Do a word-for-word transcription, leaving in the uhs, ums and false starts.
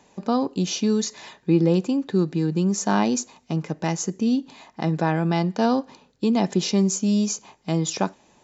issues relating to building size and capacity, environmental inefficiencies, and structural